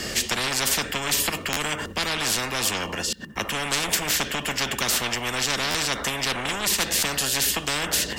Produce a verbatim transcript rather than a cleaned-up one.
três afetou a estrutura, paralisando as obras. Atualmente, o Instituto de Educação de Minas Gerais atende a mil e setecentos estudantes